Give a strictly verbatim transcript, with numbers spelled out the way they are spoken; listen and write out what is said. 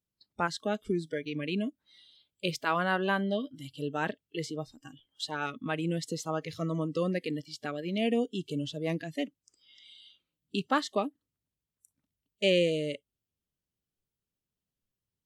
Pascua, Kreuzberg y Marino estaban hablando de que el bar les iba fatal. O sea, Marino este estaba quejando un montón de que necesitaba dinero y que no sabían qué hacer. Y Pascua... Eh,